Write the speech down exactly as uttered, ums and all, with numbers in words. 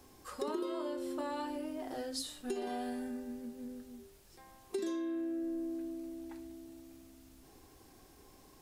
qualify as friends.